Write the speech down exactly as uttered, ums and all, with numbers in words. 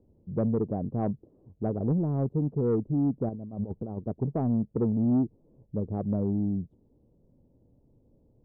ดำเนินการทำหลากหลายเรื่องราวเช่นเคยที่จะนำมาบอกกล่าวกับคุณฟังตรงนี้นะครับใน